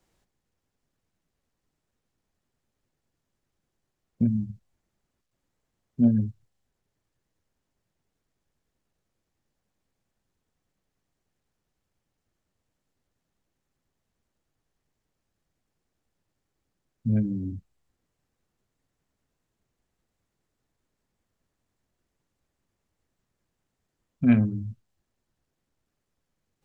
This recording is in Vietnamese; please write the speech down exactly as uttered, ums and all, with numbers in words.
Ừ. Ừ. Ừ. Ừ.